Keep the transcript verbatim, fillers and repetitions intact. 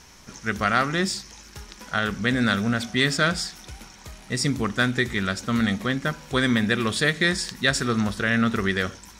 reparables, venden algunas piezas. Es importante que las tomen en cuenta. Pueden vender los ejes, ya se los mostraré en otro video.